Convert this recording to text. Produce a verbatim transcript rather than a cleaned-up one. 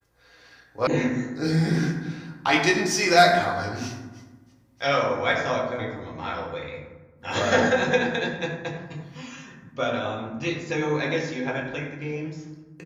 What? I didn't see that coming. Oh, I saw it coming from a mile away. Right. But, um, did, so I guess you haven't played the games?